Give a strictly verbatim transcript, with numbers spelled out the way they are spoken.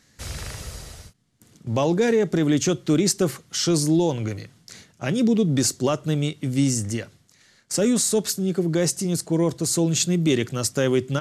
Болгария привлечет туристов шезлонгами. Они будут бесплатными везде. Союз собственников гостиниц курорта «Солнечный берег» настаивает на